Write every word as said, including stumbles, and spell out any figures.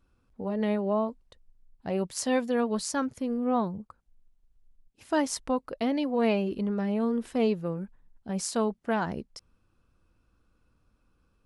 When I walked, I observed there was something wrong. If I spoke any way in my own favor, I saw pride.